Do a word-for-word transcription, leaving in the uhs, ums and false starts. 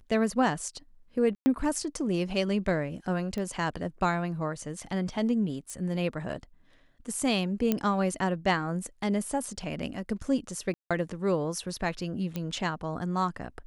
There was West, who had been requested to leave Haley Bury owing to his habit of borrowing horses and attending meets in the neighborhood, the same being always out of bounds and necessitating a complete disregard of the rules respecting evening chapel and lockup.